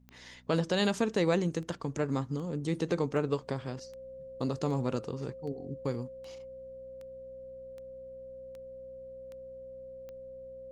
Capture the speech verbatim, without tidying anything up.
Cuando están en oferta, igual intentas comprar más, ¿no? Yo intento comprar dos cajas cuando está más barato, o sea, es como un juego.